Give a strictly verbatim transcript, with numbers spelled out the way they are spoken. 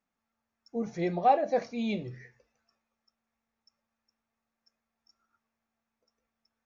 Ur fhimeɣ ara takti-inek.